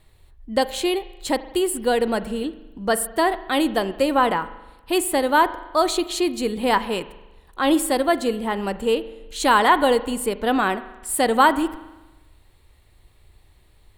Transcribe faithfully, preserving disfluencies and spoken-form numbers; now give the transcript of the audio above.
दक्षिण छत्तीसगडमधील बस्तर आणि दंतेवाडा हे सर्वात अशिक्षित जिल्हे आहेत आणि सर्व जिल्ह्यांमध्ये शाळा गळतीचे प्रमाण सर्वाधिक